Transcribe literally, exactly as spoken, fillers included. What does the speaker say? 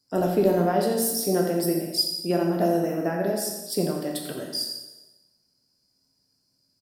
A la fira no vages si no tens diners, i a la Mare de Déu d'Agres si no ho tens promès.